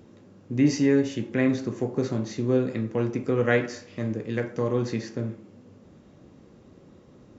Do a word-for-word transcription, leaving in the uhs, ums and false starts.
this year she plans to focus on civil and political rights and the electoral system